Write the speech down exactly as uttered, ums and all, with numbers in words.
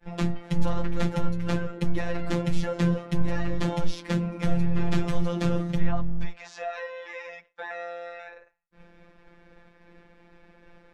Tatlı tatlı gel konuşalım, gel aşkın gönlünü alalım, yap bir güzellik be.